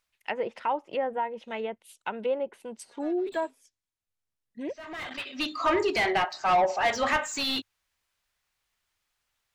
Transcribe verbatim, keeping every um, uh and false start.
Also, ich traue es ihr, sage ich mal, jetzt am wenigsten zu, dass hm? Sag mal, wie wie kommen die denn da drauf? Also, hat sie